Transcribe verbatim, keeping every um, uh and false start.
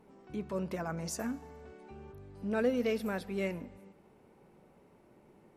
y ponte a la mesa? ¿No le diréis más bien